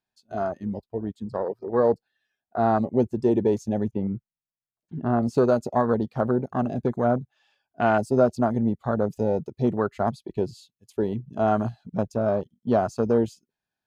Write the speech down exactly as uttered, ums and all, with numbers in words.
uh, in multiple regions all over the world um, with the database and everything. Um, so that's already covered on Epic Web. Uh, so that's not going to be part of the the paid workshops because it's free. Um, but uh, yeah, so there's